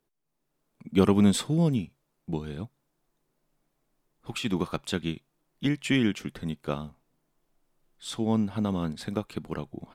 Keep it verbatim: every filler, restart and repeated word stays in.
여러분은 소원이 뭐예요? 혹시 누가 갑자기 일주일 줄 테니까 소원 하나만 생각해 보라고